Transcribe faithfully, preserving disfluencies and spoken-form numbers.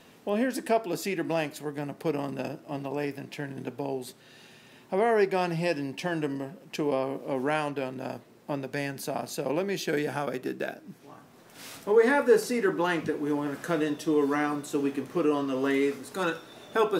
Well, here's a couple of cedar blanks we're going to put on the on the lathe and turn into bowls. I've already gone ahead and turned them to a, a round on the on the bandsaw. So let me show you how I did that. Well, we have this cedar blank that we want to cut into a round so we can put it on the lathe. It's going to help us